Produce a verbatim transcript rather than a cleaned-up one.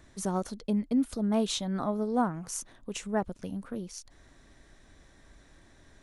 resulted in inflammation of the lungs, which rapidly increased.